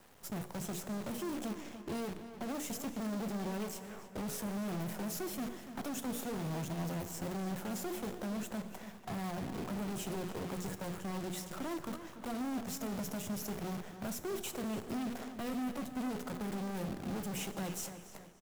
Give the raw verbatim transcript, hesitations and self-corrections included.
в классической метафизике, и в большей степени мы будем говорить о современной философии, о том, что условно можно назвать современной философией, потому что э, когда речь идет о каких-то хронологических рамках, то они стали в достаточной степени расплывчатыми, и, наверное, тот период, который мы будем считать